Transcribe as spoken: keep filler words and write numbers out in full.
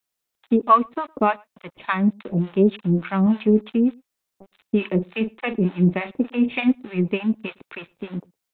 He also got the chance to engage in ground duties. He assisted in investigations within his precinct.